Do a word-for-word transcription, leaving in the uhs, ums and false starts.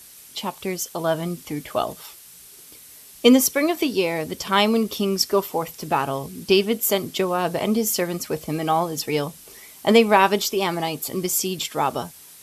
Chapters eleven through twelve. In the spring of the year, the time when kings go forth to battle, David sent Joab and his servants with him and all Israel, and they ravaged the Ammonites and besieged Rabbah.